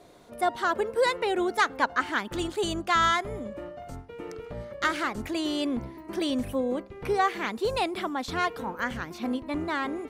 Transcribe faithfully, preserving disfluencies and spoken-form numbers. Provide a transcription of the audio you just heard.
จะพาเพื่อนๆไปรู้จักกับอาหารคลีนๆกันอาหารคลีนคลีนฟู้ดคืออาหารที่เน้นธรรมชาติของอาหารชนิดนั้น